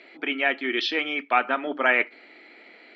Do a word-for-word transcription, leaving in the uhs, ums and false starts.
принятию решений по одному проекту.